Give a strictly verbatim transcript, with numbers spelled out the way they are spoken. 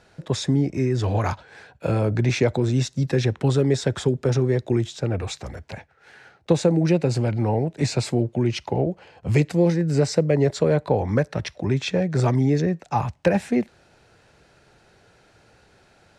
To smí i zhora, když jako zjistíte, že po zemi se k soupeřově kuličce nedostanete. To se můžete zvednout i se svou kuličkou, vytvořit ze sebe něco jako metač kuliček, zamířit a trefit.